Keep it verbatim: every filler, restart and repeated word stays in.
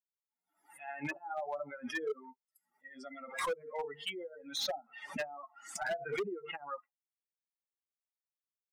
And now what I'm going to do is I'm going to put it over here in the sun. Now, I have the video camera